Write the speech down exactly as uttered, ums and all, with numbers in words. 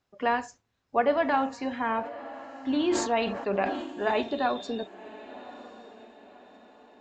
class. Whatever doubts you have, please write the write the doubts in the